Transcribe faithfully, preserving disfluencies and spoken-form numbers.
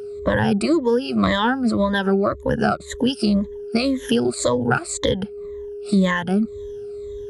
But I do believe my arms will never work without squeaking. They feel so rusted," he added.